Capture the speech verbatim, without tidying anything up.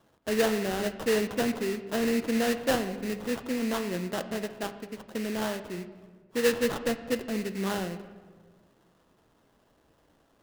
A young man of two and twenty, owning to no friends and existing among them but by the fact of his criminality, who was respected and admired.